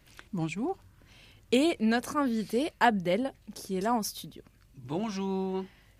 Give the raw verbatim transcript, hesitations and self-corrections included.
Bonjour. Et notre invité Abdel, qui est là en studio. Bonjour.